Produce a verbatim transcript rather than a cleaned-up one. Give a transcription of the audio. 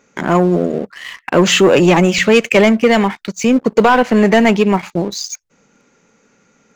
أو أو شو يعني شوية كلام كده محطوطين، كنت باعرف إن ده نجيب محفوظ.